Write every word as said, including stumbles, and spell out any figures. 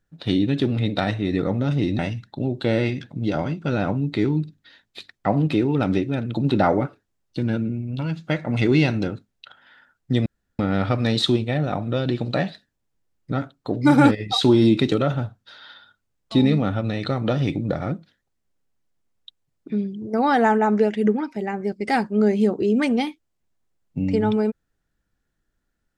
Thì nói chung hiện tại thì được ông đó thì này cũng ok, ông giỏi, với là ông kiểu ông kiểu làm việc với anh cũng từ đầu á, cho nên nói phát ông hiểu ý anh được. Nhưng mà hôm nay xui cái là ông đó đi công tác, nó cũng hơi xui cái chỗ đó ha, chứ nếu mà hôm nay có ông đó thì cũng đỡ. Ừ, đúng rồi, làm làm việc thì đúng là phải làm việc với cả người hiểu ý mình ấy Ừ. thì nó mới